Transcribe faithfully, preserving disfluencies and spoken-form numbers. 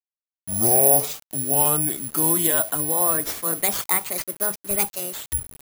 Roth won Goya Award for Best Actress with both directors.